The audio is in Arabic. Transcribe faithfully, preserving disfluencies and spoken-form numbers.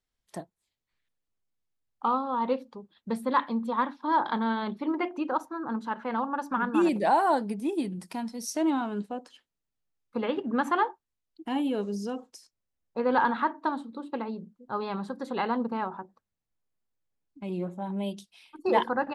اه عرفته، بس لا انتي عارفة انا الفيلم ده جديد اصلا، انا مش عارفة، انا اول مرة اسمع عنه على جديد، فكرة. اه جديد، كان في السينما من فترة. في العيد مثلا؟ ايوه بالظبط. ايه ده، لا انا حتى ما شفتوش في العيد، او يعني ما شفتش الاعلان بتاعه حتى. ايوه فاهماكي. بصي لا. اتفرجي